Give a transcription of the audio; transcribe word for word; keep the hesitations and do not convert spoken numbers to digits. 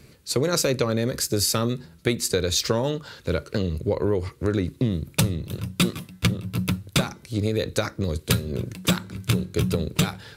So when I say dynamics, there's some beats that are strong, that are mm, what are really mm, mm, mm, mm, duck. You can hear that duck noise. Dun, duck, dun, dun, duck.